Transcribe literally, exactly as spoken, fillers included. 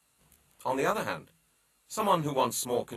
On the other hand, someone who wants more